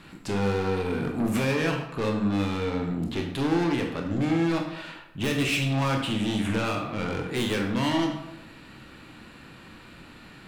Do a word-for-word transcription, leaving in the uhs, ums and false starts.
euh, ouvert comme euh, ghetto, il n'y a pas de mur. Il y a des Chinois qui vivent là euh, également.